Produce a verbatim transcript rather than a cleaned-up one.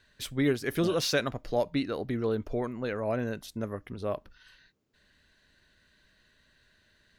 It's weird. It feels like they're setting up a plot beat that'll be really important later on, and it just never comes up.